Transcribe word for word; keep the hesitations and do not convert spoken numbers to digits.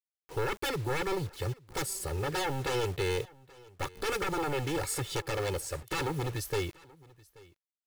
Hotel గోడలు ఎంత సన్నగా ఉంటాయంటే పక్కన గదుల నుండి అసహ్యకరమైన శబ్దాలు వినిపిస్తాయి.